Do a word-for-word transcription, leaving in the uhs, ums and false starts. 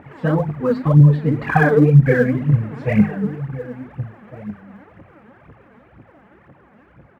itself was almost entirely buried in sand.